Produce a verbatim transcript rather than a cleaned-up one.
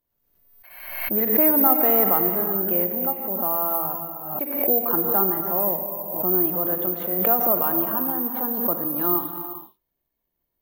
밀푀유나베 만드는 게 생각보다 쉽고 간단해서 저는 이거를 좀 즐겨서 많이 하는 편이거든요.